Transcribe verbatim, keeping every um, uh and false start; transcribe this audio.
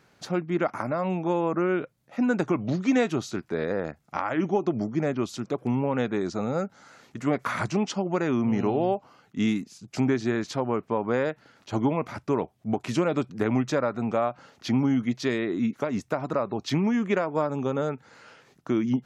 설비를 안 한 거를 했는데 그걸 묵인해 줬을 때, 알고도 묵인해 줬을 때 공무원에 대해서는 일종의 가중처벌의 의미로 음. 이 중대재해처벌법에 적용을 받도록, 뭐 기존에도 뇌물죄라든가 직무유기죄가 있다 하더라도 직무유기라고 하는 거는 그